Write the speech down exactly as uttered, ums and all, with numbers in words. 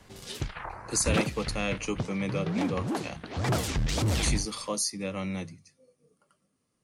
پسرک با تعجب به مداد نگاه کرد. چیز خاصی در آن ندید.